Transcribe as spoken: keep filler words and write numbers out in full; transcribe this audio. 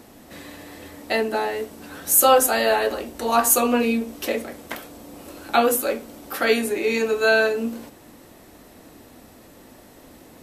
And I was so excited. I like blocked so many cakes. Like I was like crazy, and then